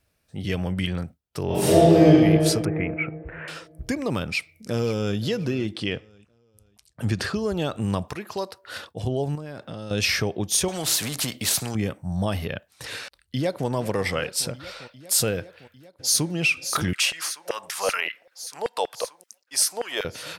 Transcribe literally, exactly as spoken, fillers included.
є мобільний телефон і все таке інше. Тим не менш, є деякі відхилення, наприклад, головне, що у цьому світі існує магія. І як вона виражається? Це суміш ключів та дверей. Ну, тобто, існує